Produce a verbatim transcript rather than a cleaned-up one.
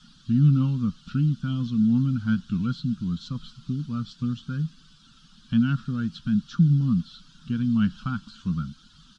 Do you know that three thousand women had to listen to a substitute last Thursday? And after I'd spent two months getting my facts for them.